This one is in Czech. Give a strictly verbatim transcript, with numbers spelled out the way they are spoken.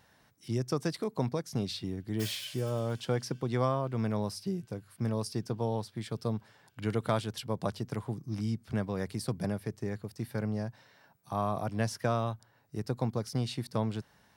Je to teďko komplexnější. Když člověk se podívá do minulosti, tak v minulosti to bylo spíš o tom, kdo dokáže třeba platit trochu líp, nebo jaký jsou benefity jako v té firmě. A, a dneska je to komplexnější v tom, že